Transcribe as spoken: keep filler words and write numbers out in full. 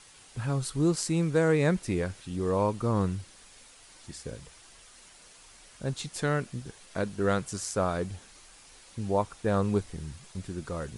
"The house will seem very empty after you are all gone," she said. And she turned at Durrance's side and walked down with him into the garden.